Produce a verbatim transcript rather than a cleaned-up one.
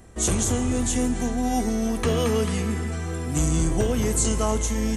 情深缘浅不得已，你我也知道去